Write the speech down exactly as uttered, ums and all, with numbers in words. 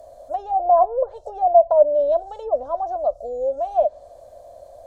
ไม่เย็นแล้วมึงให้กูเย็นเลยตอนนี้มึงไม่ได้อยู่ในห้องประชุมกับกูไม่เห็น